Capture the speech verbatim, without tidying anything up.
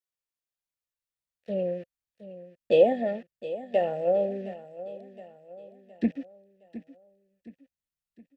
Ừm, vậy á hả? Trời ơi!